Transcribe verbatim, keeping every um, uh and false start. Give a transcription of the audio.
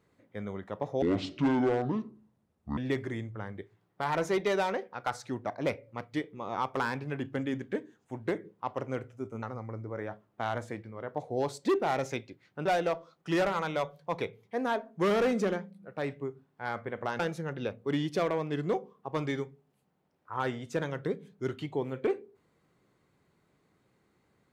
എന്ന് വിളിക്കുക. അപ്പൊ ഹോസ്റ്റ് ഏതാണ്? വലിയ ഗ്രീൻ പ്ലാന്റ്. പാരസൈറ്റ് ഏതാണ്? ആ കസ്ക്യൂട്ട അല്ലെ, മറ്റ് ആ പ്ലാന്റിനെ ഡിപ്പെൻഡ് ചെയ്തിട്ട് ഫുഡ് അപ്പുറത്ത് എടുത്ത് തിന്നാണ് നമ്മൾ എന്ത് പറയാ? പാരസൈറ്റ് എന്ന് പറയാം. അപ്പൊ ഹോസ്റ്റ്, പാരസൈറ്റ് എന്തായാലോ ക്ലിയർ ആണല്ലോ. ഓക്കെ, എന്നാൽ വേറെയും ചില ടൈപ്പ് പിന്നെ പ്ലാന്റ്സ് കണ്ടില്ലേ? ഒരു ഈച്ച അവിടെ വന്നിരുന്നു. അപ്പൊ എന്ത് ചെയ്തു? ആ ഈച്ചനെ അങ്ങോട്ട് ഇറുക്കി കൊന്നിട്ട്